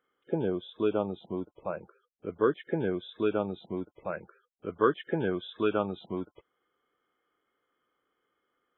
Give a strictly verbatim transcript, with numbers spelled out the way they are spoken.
canoe slid on the smooth planks. The birch canoe slid on the smooth planks. The birch canoe slid on the smooth planks.